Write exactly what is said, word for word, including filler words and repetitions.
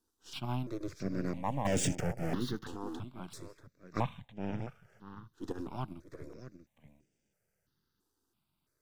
Schein, den ich von meiner Mama aus dem Portemonnaie geklaut habe, als ich acht war, wieder in Ordnung bringen.